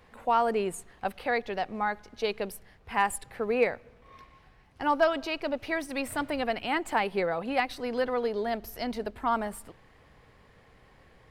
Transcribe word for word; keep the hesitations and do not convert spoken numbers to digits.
qualities of character that marked Jacob's past career. And although Jacob appears to be something of an anti-hero, he actually literally limps into the promised